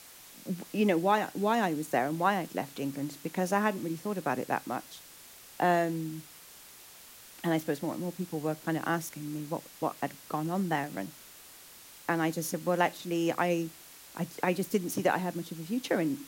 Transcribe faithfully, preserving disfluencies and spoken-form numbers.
you know, why why I was there and why I'd left England, because I hadn't really thought about it that much. Um, and I suppose more and more people were kind of asking me what, what had gone on there. And and I just said, well, actually, I, I, I just didn't see that I had much of a future in,